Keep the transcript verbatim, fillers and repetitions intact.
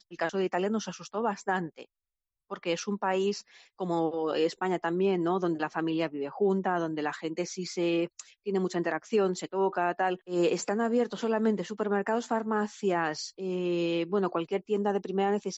El caso de Italia nos asustó bastante, porque es un país como España también, ¿no? Donde la familia vive junta, donde la gente sí se tiene mucha interacción, se toca, tal. Eh, están abiertos solamente supermercados, farmacias, eh, bueno, cualquier tienda de primera necesidad